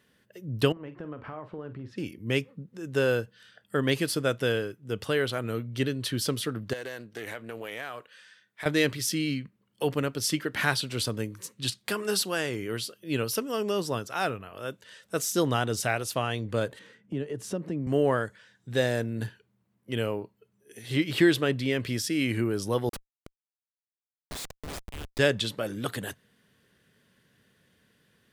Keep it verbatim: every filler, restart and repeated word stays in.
don't make them a powerful N P C. Make the, or make it so that the, the players, I don't know, get into some sort of dead end. They have no way out. Have the N P C open up a secret passage or something. Just come this way, or, you know, something along those lines. I don't know. That that's still not as satisfying, but you know, it's something more than, you know, he, here's my D M P C who is level dead just by looking at